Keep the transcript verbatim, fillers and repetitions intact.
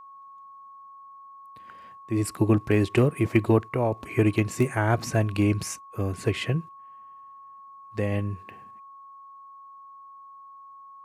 This is Google Play Store. If you go top here, you can see apps and games uh, section. Then